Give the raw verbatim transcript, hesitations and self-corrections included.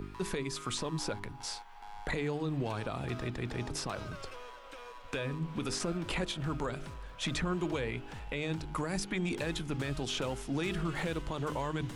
the face for some seconds, pale and wide-eyed and silent. Then, with a sudden catch in her breath, she turned away and, grasping the edge of the mantel shelf, laid her head upon her arm and